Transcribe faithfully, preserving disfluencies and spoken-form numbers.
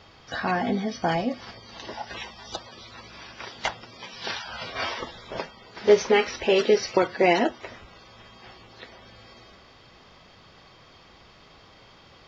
caught in his life. This next page is for grip.